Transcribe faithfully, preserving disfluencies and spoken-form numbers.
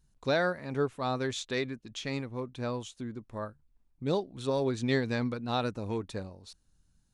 Claire and her father stayed at the chain of hotels through the park. Milt was always near them, but not at the hotels.